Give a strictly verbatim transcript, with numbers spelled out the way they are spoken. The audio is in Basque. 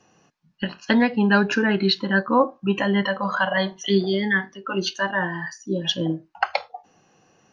Ertzainak indautxura iristerako bi taldeetako jarraitzaileen arteko liskarra hasia zen.